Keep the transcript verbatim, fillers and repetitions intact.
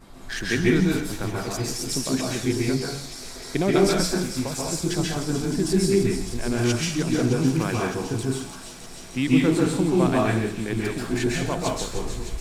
Schwindel und dann ist es zum Beispiel weniger. Genau das hat die Forstwissenschaftlerin Ute Seelig in einer Studie an der Hochschule untersucht. Die Untersuchung war eine methodische Erwerbsforschung.